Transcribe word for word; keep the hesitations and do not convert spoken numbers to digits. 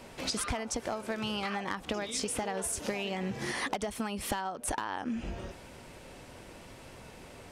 just kind of took over me, and then afterwards she said I was free, and I definitely felt um,